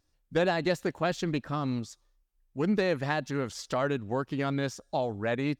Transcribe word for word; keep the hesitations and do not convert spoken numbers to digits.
Then I guess the question becomes, wouldn't they have had to have started working on this already